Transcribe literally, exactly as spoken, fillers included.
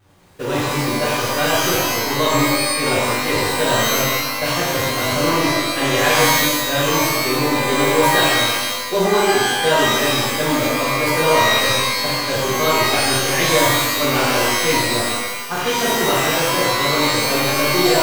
وهو الاستاذ الذي تم قبل سنوات تحت سلطان الشعب الشرعية والمعارف الشيخية. حقيقة ما حدث في القضية الفردية